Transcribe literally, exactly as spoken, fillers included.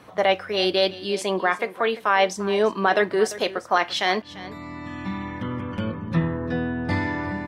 that I created using Graphic forty-five's new Mother Goose paper collection.